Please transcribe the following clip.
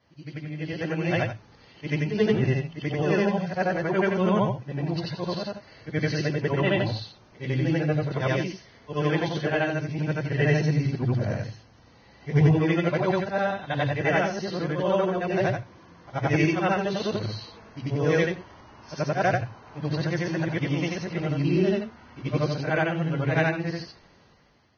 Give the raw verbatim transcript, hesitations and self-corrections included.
muchas cosas, pero si podemos eliminar nuestro país, podemos superar las distintas diferencias y dificultades. En un gobierno que cuesta la gracia sobre todo la unidad, a pedir más de nosotros y poder sacar muchas veces las experiencias que nos dividen y concentrarnos en los grandes